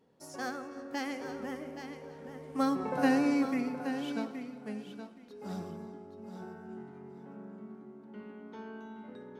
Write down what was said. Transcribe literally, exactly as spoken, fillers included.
My baby, baby, baby.